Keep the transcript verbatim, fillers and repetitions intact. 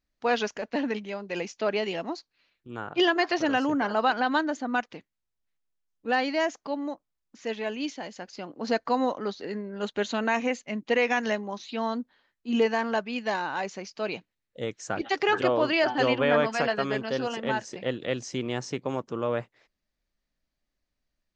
puedes rescatar del guión de la historia, digamos, y Nada, la metes en pero la sí. luna, la, va- la mandas a Marte. La idea es cómo se realiza esa acción, o sea, cómo los, en- los personajes entregan la emoción y le dan la vida a esa historia. Y te Exacto. creo que Yo, podría yo salir una veo novela de exactamente el, Venezuela en el, Marte. el, el cine así como tú lo ves.